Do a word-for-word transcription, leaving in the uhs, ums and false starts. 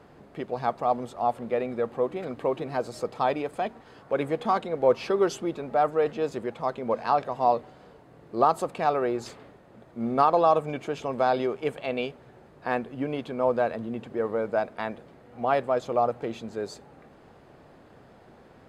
People have problems often getting their protein, and protein has a satiety effect. But if you're talking about sugar-sweetened beverages, if you're talking about alcohol, lots of calories, not a lot of nutritional value, if any, and you need to know that, and you need to be aware of that. And my advice to a lot of patients is